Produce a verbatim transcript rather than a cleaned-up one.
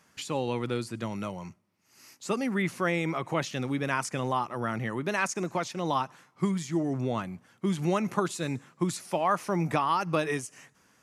soul over those that don't know him. So let me reframe a question that we've been asking a lot around here. We've been asking the question a lot, who's your one? Who's one person who's far from God but is